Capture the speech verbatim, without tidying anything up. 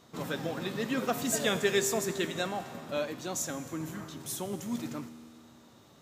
En fait, bon, les, les biographies, ce qui est intéressant, c'est qu'évidemment, euh, eh bien, c'est un point de vue qui, sans doute, est un